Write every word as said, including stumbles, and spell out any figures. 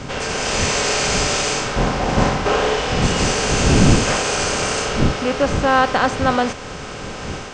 Dito sa taas naman